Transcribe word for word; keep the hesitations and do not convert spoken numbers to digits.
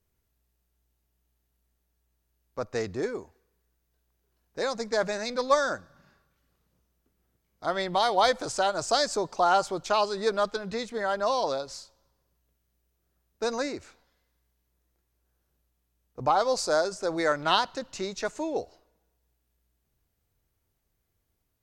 But they do. They don't think they have anything to learn. I mean, my wife has sat in a Sunday school class with child, you have nothing to teach me, I know all this. Then leave. The Bible says that we are not to teach a fool.